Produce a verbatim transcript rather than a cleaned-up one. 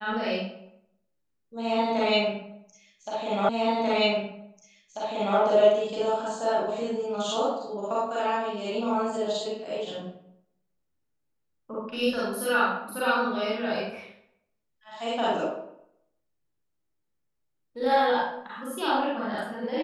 عاملة إيه؟ تمام، تمام. صاحية النها تمام، تمام. صاحية النهارده بدري كده وحاسة واخدني النشاط وبافكّر أعمل جريمة وأنزل أشترك في أي gym. أوكي، طب بسرعة، بسرعة قبل ما تغيّري رأيِك. أنا خايفة أبدأه. لا، لأ، بُصّي عمرِك ما هتستمري